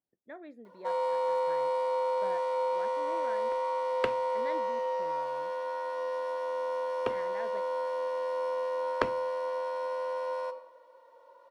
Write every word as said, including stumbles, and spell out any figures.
no reason to be up at that time. But watching reruns, and then Veep came along, and I was like,